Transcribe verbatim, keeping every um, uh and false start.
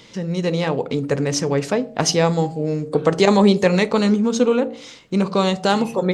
Ni tenía wi- internet ese wifi. Hacíamos un, compartíamos internet con el mismo celular y nos conectábamos con